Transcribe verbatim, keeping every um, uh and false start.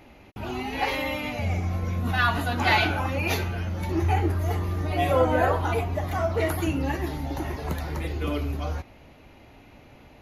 เปล่ามาสนใจไม่โดนแล้วค่ะจะเข้าเป็นจริงแล้ว